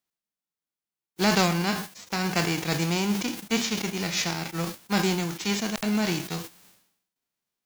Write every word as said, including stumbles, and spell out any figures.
La donna, stanca dei tradimenti, decide di lasciarlo, ma viene uccisa dal marito.